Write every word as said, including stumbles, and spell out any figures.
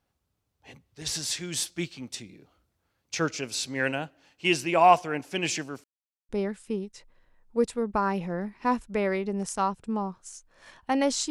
And this is who's speaking to you, Church of Smyrna. He is the author and finisher of her bare feet, which were by her, half buried in the soft moss. And as she